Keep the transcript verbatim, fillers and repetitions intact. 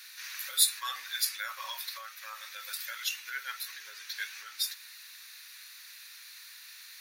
Östmann ist Lehrbeauftragter an der Westfälischen Wilhelms-Universität Münster.